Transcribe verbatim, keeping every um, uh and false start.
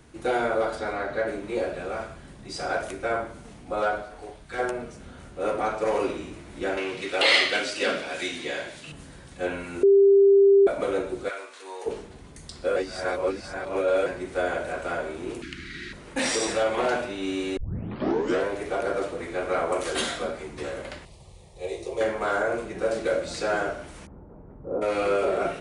kita laksanakan ini adalah di saat kita melakukan uh, patroli yang kita lakukan setiap harinya dan menentukan untuk uh, kita datangi, terutama di yang kita kategorikan rawan dan sebagainya. Dan itu memang kita tidak bisa uh,